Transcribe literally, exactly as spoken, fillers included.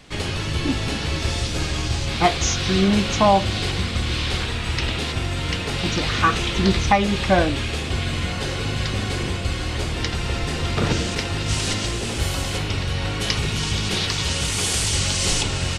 Extremely tough. But it has to be taken.